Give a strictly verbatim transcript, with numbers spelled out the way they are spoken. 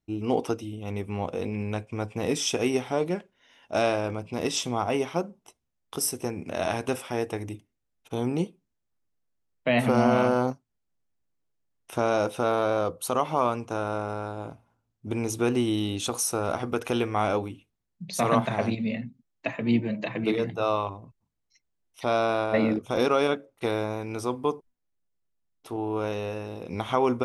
النقطة دي، يعني بم... انك ما تناقشش اي حاجة، آه ما تناقشش مع اي حد قصة إن- اهداف حياتك دي، فاهمني؟ ف فاهم اه. ف فبصراحة انت بالنسبة لي شخص احب اتكلم معاه قوي، بصراحة انت بصراحة يعني. حبيبي يعني، انت حبيبي انت حبيبي بجد يعني. اه. ف... طيب. فايه رأيك آه، نظبط ونحاول